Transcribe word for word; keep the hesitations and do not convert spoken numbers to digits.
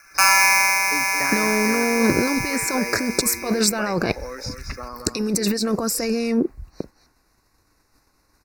Não, não, não pensam que, que isso pode ajudar alguém. E muitas vezes não conseguem